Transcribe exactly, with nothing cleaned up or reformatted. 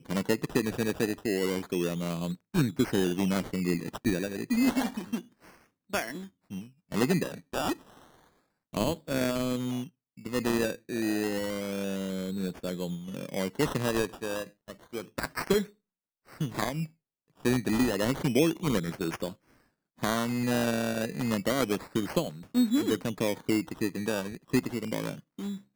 Han har koll på tennisarna för två år och historia när han inte säger vinna som vill spela väldigt. Burn. Mm. En legendär. Ja. Ja, um, det var det i uh, nyhetsväg om A I K. Sen hade jag ett aktuellt Baxter. Han är inte leda Helsingborg inledningsvis då. Han uh, inväntar arbetstillstånd. Mm-hmm. Det kan ta sju till tiden där. Sju till tiden bara. Mm.